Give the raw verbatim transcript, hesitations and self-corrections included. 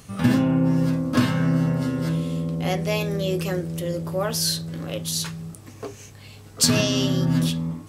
And then you come to the chorus, which take